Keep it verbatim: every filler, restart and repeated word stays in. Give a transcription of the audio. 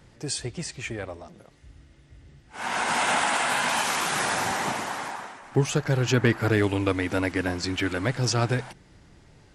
sekiz kişi yaralandı. Bursa Karacabey Karayolu'nda meydana gelen zincirleme kazada